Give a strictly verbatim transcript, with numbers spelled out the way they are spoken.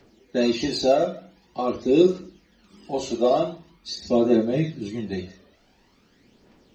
değişirse artık o sudan istifade etmek düzgün değil.